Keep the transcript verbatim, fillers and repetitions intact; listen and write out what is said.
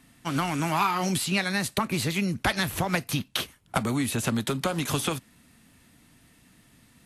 Oh non, non, ah, on me signale à l'instant qu'il s'agit d'une panne informatique. Ah bah oui, ça, ça m'étonne pas, Microsoft